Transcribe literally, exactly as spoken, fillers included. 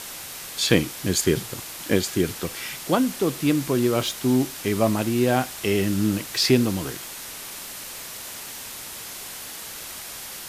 Sí, es cierto, es cierto. ¿Cuánto tiempo llevas tú, Eva María, en siendo modelo?